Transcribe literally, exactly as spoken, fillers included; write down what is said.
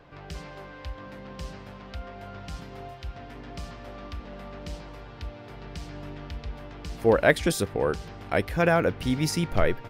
For extra support, I cut out a P V C pipe